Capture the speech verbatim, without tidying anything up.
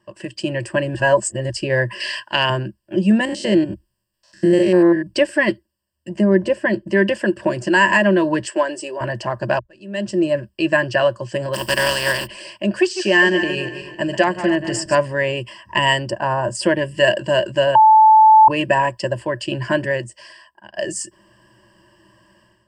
fifteen or twenty files in a tier. Um, you mentioned there were different There were different. There are different points, and I, I don't know which ones you want to talk about. But you mentioned the evangelical thing a little bit earlier, and, and Christianity and the doctrine of discovery, and uh, sort of the the the way back to the fourteen hundreds. Uh,